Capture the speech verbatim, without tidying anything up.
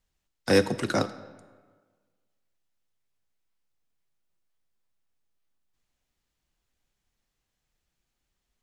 Aí é complicado.